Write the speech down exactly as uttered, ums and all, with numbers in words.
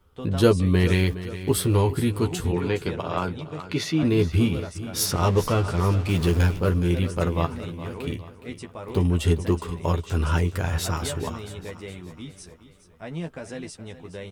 जब मेरे उस नौकरी को छोड़ने के बाद किसी ने भी साबका काम की जगह पर मेरी परवाह नहीं की, तो मुझे दुख और तन्हाई का एहसास हुआ।